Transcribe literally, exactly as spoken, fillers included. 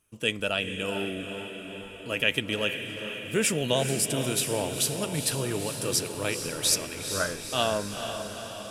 something that I know, like I can be like, visual novels do this wrong, so let me tell you what does it right there, Sonny. Right. Um,